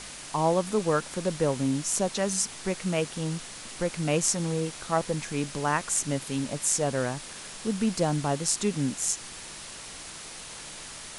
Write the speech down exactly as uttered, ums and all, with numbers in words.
All of the work for the building, such as brick making, brick masonry, carpentry, blacksmithing, et cetera, would be done by the students.